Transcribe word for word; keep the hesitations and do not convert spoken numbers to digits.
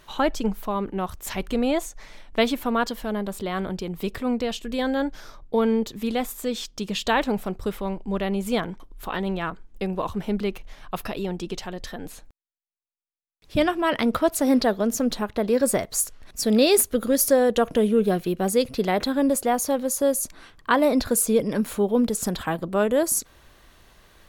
heutigen Form noch zeitgemäß? Welche Formate fördern das Lernen und die Entwicklung der Studierenden? Und wie lässt sich die Gestaltung von Prüfungen modernisieren? Vor allen Dingen ja irgendwo auch im Hinblick auf K I und digitale Trends. Hier nochmal ein kurzer Hintergrund zum Tag der Lehre selbst. Zunächst begrüßte Doktor Julia Webersig, die Leiterin des Lehrservices, alle Interessierten im Forum des Zentralgebäudes.